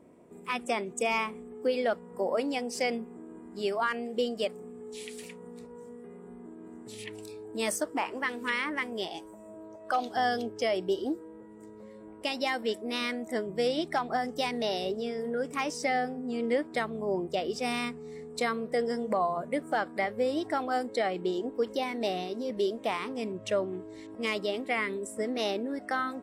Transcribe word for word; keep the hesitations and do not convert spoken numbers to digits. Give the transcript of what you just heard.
A Chành Cha, quy luật của nhân sinh, Diệu Anh biên dịch. Nhà xuất bản Văn hóa Văn nghệ. Công ơn trời biển. Ca dao Việt Nam thường ví công ơn cha mẹ như núi Thái Sơn, như nước trong nguồn chảy ra. Trong Tương Ưng Bộ, Đức Phật đã ví công ơn trời biển của cha mẹ như biển cả nghìn trùng. Ngài giảng rằng sữa mẹ nuôi con